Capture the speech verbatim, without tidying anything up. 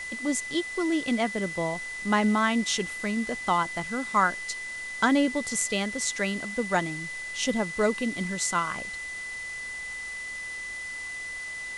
It was equally inevitable my mind should frame the thought that her heart, unable to stand the strain of the running, should have broken in her side.